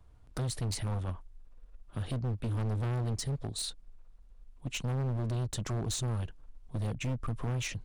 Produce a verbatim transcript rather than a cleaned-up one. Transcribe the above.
Those things, however, are hidden behind the veil in temples, which no one will dare to draw aside without due preparation.